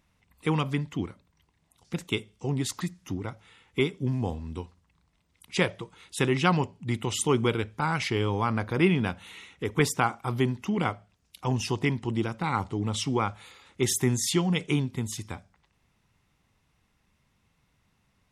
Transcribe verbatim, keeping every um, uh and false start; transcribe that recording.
È un'avventura, perché ogni scrittura è un mondo. Certo, se leggiamo di Tolstoj Guerra e Pace o Anna Karenina, eh, questa avventura ha un suo tempo dilatato, una sua estensione e intensità.